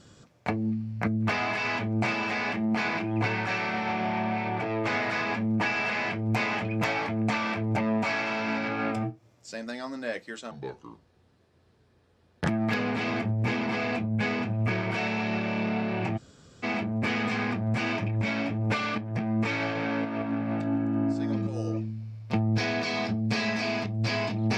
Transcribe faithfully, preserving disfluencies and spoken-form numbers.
Same thing on the neck. Here's humbucker.